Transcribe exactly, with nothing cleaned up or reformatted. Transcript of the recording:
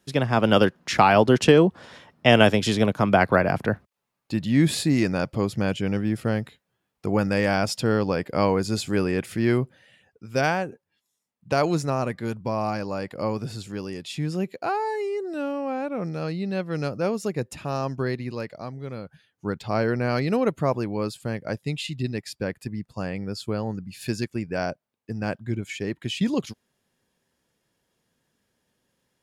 she's going to have another child or two, and I think she's going to come back right after. Did you see in that post-match interview, Frank, the when they asked her, like, oh, is this really it for you? That that was not a goodbye, like, oh, this is really it. She was like, ah, you know, I don't know. You never know. That was like a Tom Brady, like, I'm going to retire now. You know what it probably was, Frank? I think she didn't expect to be playing this well and to be physically that in that good of shape, because she looked